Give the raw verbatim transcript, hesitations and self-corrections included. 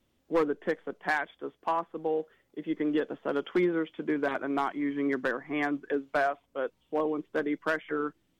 where the tick's attached as possible. If you can get a set of tweezers to do that and not using your bare hands is best, but slow and steady pressure